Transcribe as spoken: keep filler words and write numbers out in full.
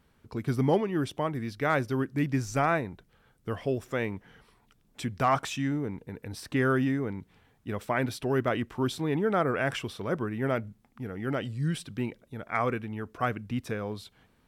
Because the moment you respond to these guys, they, were, they designed their whole thing to dox you and, and, and scare you and, you know, find a story about you personally. And you're not an actual celebrity. You're not, you know, you're not used to being, you know, outed in your private details.